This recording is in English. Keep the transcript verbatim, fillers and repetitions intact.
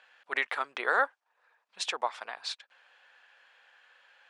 Would it come dearer? Mister Boffin asked.